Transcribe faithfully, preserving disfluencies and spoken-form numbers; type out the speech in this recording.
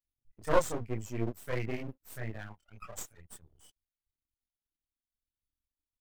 It also gives you fade in, fade out and crossfade tools.